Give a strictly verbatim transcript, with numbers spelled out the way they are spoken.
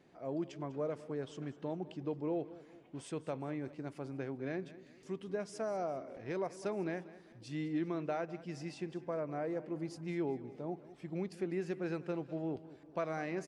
A última agora foi a Sumitomo, que dobrou o seu tamanho aqui na Fazenda Rio Grande, fruto dessa relação, né, de irmandade que existe entre o Paraná e a província de Hyogo. Então, fico muito feliz representando o povo paranaense.